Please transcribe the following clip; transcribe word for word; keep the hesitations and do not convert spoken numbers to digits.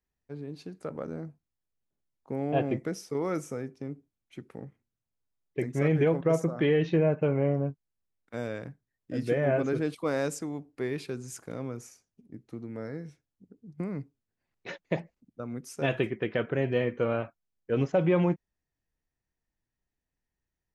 A gente trabalha É, com tem, pessoas, aí tem, tipo, tem tem que que saber vender o próprio conversar. peixe, né, também, né? É. É E, bem tipo, quando a essa. gente conhece o peixe, as escamas e tudo mais, hum, dá muito É, tem certo. que, tem que aprender, então, é. Eu não sabia muito